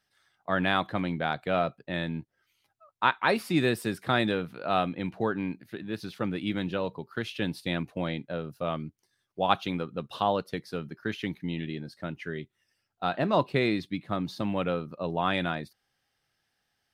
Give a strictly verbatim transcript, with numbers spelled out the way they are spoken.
are now coming back up. And I, I see this as kind of um, important. This is from the evangelical Christian standpoint of um, watching the, the politics of the Christian community in this country. Uh, M L K has become somewhat of a lionized